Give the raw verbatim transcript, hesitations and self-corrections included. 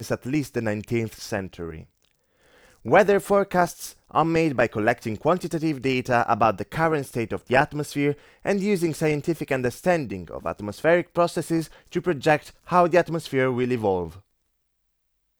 since at least the nineteenth century. Weather forecasts are made by collecting quantitative data about the current state of the atmosphere and using scientific understanding of atmospheric processes to project how the atmosphere will evolve.